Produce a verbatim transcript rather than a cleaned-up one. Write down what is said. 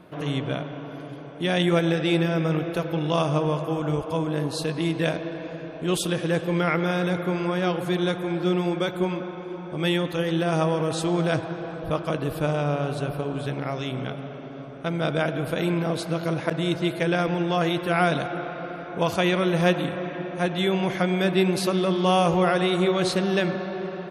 طيبا. يا أيها الذين آمنوا اتقوا الله وقولوا قولا سديدا يصلح لكم أعمالكم ويغفر لكم ذنوبكم، ومن يطع الله ورسوله فقد فاز فوزا عظيما. أما بعد، فإن أصدق الحديث كلام الله تعالى، وخير الهدي هدي محمد صلى الله عليه وسلم،